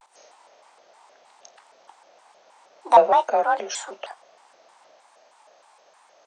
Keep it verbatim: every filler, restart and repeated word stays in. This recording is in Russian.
Давай король и шут.